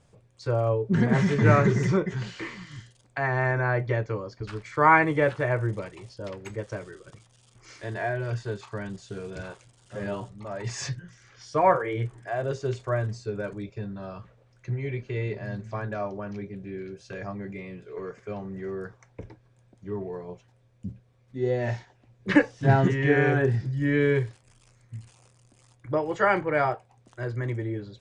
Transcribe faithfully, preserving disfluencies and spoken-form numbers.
So message us and uh, get to us because we're trying to get to everybody. So we'll get to everybody. And add us as friends so that fail. Oh, nice. Sorry. Add us as friends so that we can uh, communicate and find out when we can do, say, Hunger Games or film your your world. Yeah. Sounds yeah, good. Yeah. But we'll try and put out as many videos as